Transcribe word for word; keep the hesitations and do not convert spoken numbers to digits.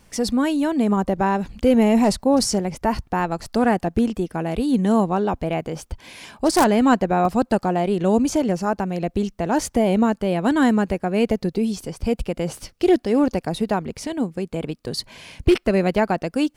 kaheksas mai on emadepäev. Teeme üheskoos selleks tähtpäevaks toreda pildigalerii Nõo valla peredest. Osale emadepäeva fotogalerii loomisel ja saada meile pilte laste, emade ja vanaemadega veedetud ühistest hetkedest. Kirjuta juurde ka südamlik sõnum või tervitus. Pilte võivad jagada kõik,